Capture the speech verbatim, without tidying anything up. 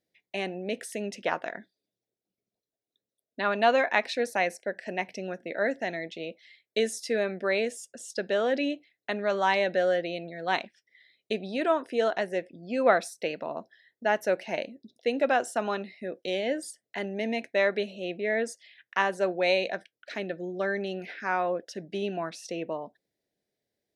and mixing together. Now, another exercise for connecting with the earth energy is to embrace stability and reliability in your life. If you don't feel as if you are stable, that's okay. Think about someone who is and mimic their behaviors as a way of kind of learning how to be more stable.